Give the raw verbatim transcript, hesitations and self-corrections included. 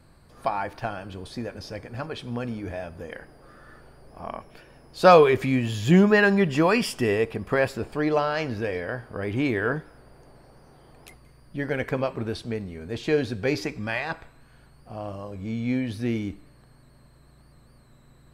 five times. We'll see that in a second. How much money you have there. Uh, so if you zoom in on your joystick and press the three lines there, right here, you're going to come up with this menu. And this shows the basic map. Uh, you use the